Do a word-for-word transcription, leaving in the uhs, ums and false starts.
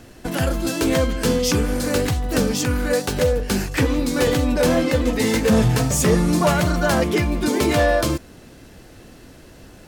Tardıyım жүректі жүректі кіммен дайым дейді, сен барда кем дүнием.